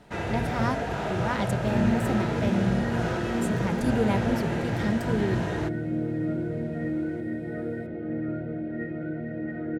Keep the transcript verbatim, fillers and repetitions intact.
นะคะหรือว่าอาจจะเป็นลักษณะเป็นสถานที่ดูแลผู้สูงอายุค้างคืน